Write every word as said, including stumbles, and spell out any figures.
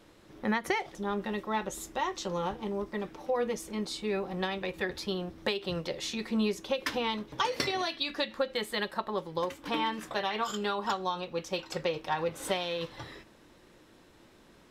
And that's it. Now I'm gonna grab a spatula and we're gonna pour this into a nine by thirteen baking dish. You can use a cake pan. I feel like you could put this in a couple of loaf pans, but I don't know how long it would take to bake. I would say